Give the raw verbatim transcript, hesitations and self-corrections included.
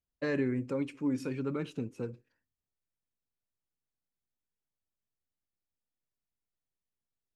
Sério, então, tipo, isso ajuda bastante, sabe?